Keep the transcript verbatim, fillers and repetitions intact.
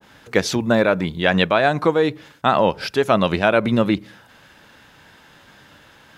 ke súdnej rady Jane Bajankovej a o Štefanovi Harabinovi,